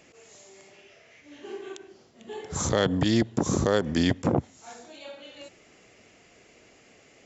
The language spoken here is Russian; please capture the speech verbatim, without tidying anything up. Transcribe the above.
хабиб хабиб